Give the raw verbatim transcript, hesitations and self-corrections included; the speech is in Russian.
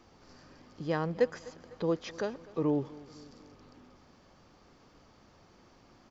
яндекс точка ру.